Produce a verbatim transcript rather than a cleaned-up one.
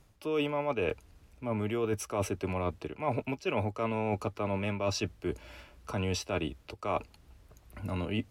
と今まで、まあ、無料で使わせてもらってる、まあもちろん他の方のメンバーシップ加入したりとか、あの